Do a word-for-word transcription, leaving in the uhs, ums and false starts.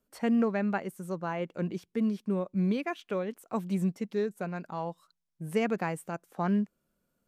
November ist es soweit und ich bin nicht nur mega stolz auf diesen Titel, sondern auch sehr begeistert von